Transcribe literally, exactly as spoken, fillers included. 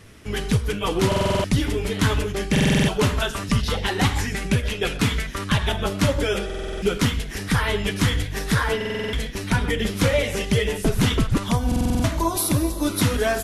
Up in my world, you and I'm with you there. One us D J Alexis making a beat. I got my poker, no dick, high in the trick, high in the I'm getting crazy, getting so sick.